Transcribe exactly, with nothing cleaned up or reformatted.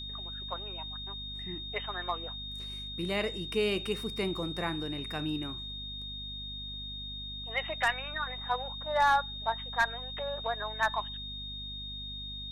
como suponíamos, ¿no? Sí. Eso me movió. Pilar, ¿y qué, qué fuiste encontrando en el camino? En ese camino, en esa búsqueda, básicamente, bueno, una construcción